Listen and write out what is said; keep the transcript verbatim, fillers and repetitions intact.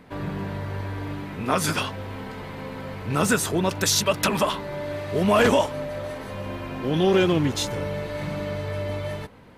なぜだ、なぜそうなってしまったのだ。お前は己の道だ。